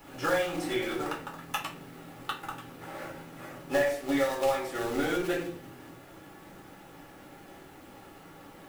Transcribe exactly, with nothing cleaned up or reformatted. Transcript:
drain tube. Next, we are going to remove the